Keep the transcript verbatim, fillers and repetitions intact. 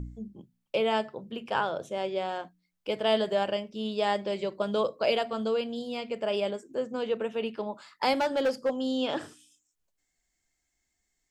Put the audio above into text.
era complicado, o sea, ya que traer los de Barranquilla, entonces yo cuando, era cuando venía que traía los, entonces no, yo preferí como, además me los comía.